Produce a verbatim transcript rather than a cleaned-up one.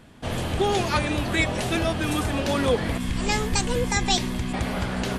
Kung ang imong brief, sulobin mo sa imong ulo. Anong tagang tubig?